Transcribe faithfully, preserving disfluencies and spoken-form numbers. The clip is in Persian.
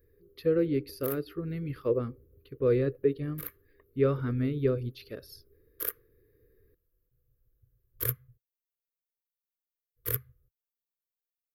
چرا یک ساعت رو نمیخوابم که باید بگم یا همه یا هیچ کس.